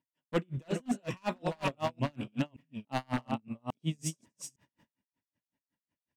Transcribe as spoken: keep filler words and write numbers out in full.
but he doesn't have a lot of money. Um, he's